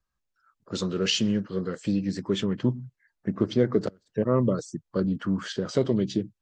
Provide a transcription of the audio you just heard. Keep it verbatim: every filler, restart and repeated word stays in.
par exemple de la chimie, par exemple de la physique, des équations et tout. Mais qu'au final, quand tu as un terrain, bah, c'est pas du tout faire ça ton métier.